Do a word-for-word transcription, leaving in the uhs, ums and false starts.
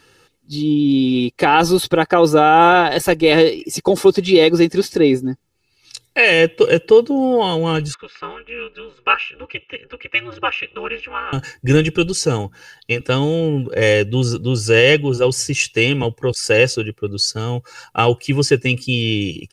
de casos para causar essa guerra, esse confronto de egos entre os três, né? É, é, to, é toda uma, uma discussão de, dos baixo, do, que tem, do que tem nos bastidores de uma grande produção. Então, é, dos, dos egos ao sistema, ao processo de produção, ao que você tem que,